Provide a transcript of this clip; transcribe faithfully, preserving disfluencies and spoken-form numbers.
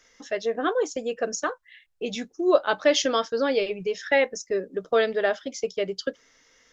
en fait. J'ai vraiment essayé comme ça. Et du coup, après, chemin faisant, il y a eu des frais parce que le problème de l'Afrique, c'est qu'il y a des trucs